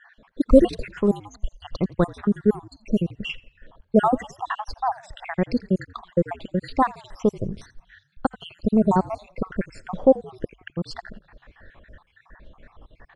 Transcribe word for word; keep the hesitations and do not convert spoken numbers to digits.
He didn't actually investigate and went from the room to change. No, this house was Kara did make all the regular staff decisions. Accusing about that he compressed the whole of the window study.